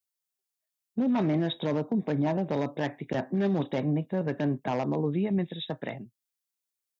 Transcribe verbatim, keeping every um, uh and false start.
Normalment es troba acompanyada de la pràctica mnemotècnica de cantar la melodia mentre s'aprèn.